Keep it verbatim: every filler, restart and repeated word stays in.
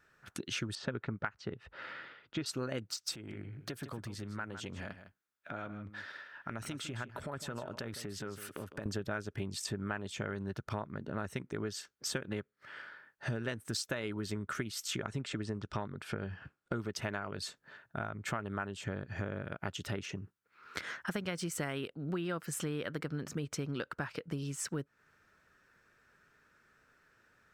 that she was so combative just led to difficulties, difficulties in managing her. her. Um, and I think she had quite a lot of doses of, of benzodiazepines to manage her in the department. And I think there was certainly a, her length of stay was increased. She, I think she was in department for over ten hours, um, trying to manage her, her agitation. I think, as you say, we obviously at the governance meeting look back at these with